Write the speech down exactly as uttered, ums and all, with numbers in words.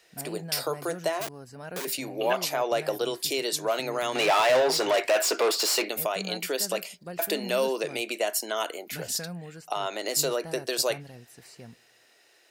to interpret that, but if you watch how, like, a little kid is running around the aisles and, like, that's supposed to signify interest, like, you have to know that maybe that's not interest. Um, and, and so, like, the, there's, like,